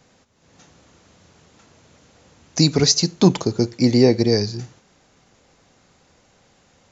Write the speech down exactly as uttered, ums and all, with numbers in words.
ты проститутка как илья грязи